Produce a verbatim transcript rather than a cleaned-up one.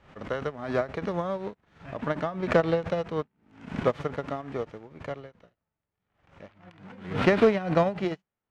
पड़ता है, तो वहाँ जाके तो वहाँ वो अपना काम भी कर लेता है, तो दफ्तर का काम जो होता है वो भी कर लेता है। क्या कोई यहाँ गाँव की